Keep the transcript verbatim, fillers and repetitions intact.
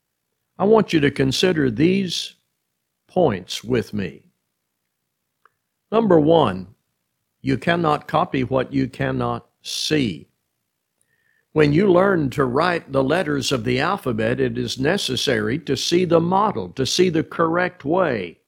I want you to consider these points with me. Number one, you cannot copy what you cannot see. When you learn to write the letters of the alphabet, it is necessary to see the model, to see the correct way